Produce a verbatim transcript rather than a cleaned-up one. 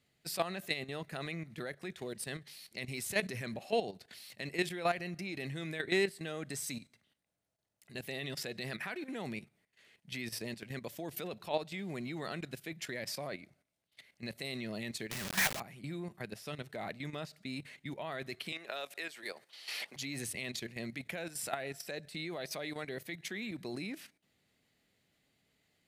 saw Nathanael coming directly towards him, and he said to him, "Behold, an Israelite indeed, in whom there is no deceit." Nathanael said to him, "How do you know me?" Jesus answered him, "Before Philip called you, when you were under the fig tree, I saw you." And Nathanael answered him, "Rabbi, you are the Son of God. You must be, you are the King of Israel." Jesus answered him, "Because I said to you, I saw you under a fig tree, you believe?"